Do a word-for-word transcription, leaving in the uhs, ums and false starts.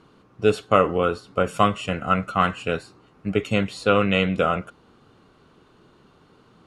This part was, by function, unconscious, and became so named the unconscious.